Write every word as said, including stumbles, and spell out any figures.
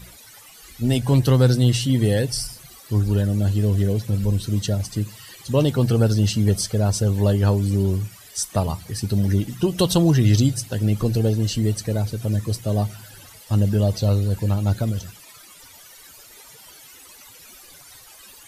nejkontroverznější věc, to už bude jenom na Hero Heroes, na bonusové části, co byla nejkontroverznější věc, která se v Lighthouseu stala. Jestli to, může, to, to, co můžeš říct, tak nejkontroverznější věc, která se tam jako stala a nebyla třeba jako na, na kameře.